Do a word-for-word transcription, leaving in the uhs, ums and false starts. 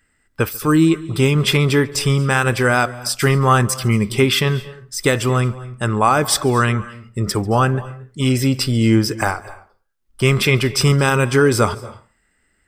The free Game Changer Team Manager app streamlines communication, scheduling, and live scoring into one easy-to-use app. Game Changer Team Manager is a